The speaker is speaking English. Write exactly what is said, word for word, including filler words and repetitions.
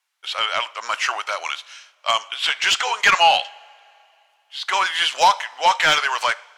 So I, I'm not sure what that one is. Um, so just go and get them all. Just go, just walk, walk out of there with like